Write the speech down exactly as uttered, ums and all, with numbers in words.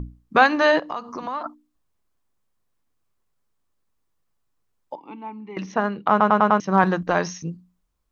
Ben de aklıma o önemli değil. Sen, sen halledersin.